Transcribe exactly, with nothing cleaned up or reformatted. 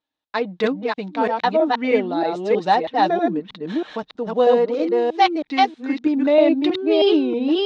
I don't yeah, think I ever realized till that moment what the word effective could be made to me.